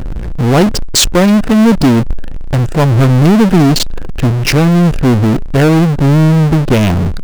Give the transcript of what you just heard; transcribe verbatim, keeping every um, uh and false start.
light sprang from the deep, and from her native east to journey through the airy gloom began.